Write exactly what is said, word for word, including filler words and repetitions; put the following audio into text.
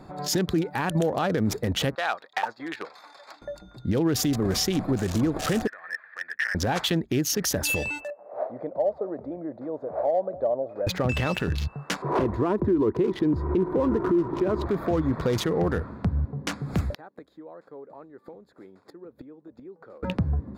Simply add more items and check out as usual. You'll receive a receipt with a deal printed on it when the transaction is successful. You can also redeem your deals at all McDonald's restaurant counters. At drive-thru locations, inform the crew just before you place your order. Tap the Q R code on your phone screen to reveal the deal code.